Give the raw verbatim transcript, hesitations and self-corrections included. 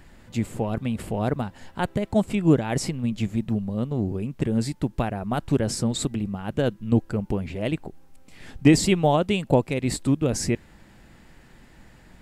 de forma em forma até configurar-se no indivíduo humano em trânsito para a maturação sublimada no campo angélico. Desse modo, em qualquer estudo acerca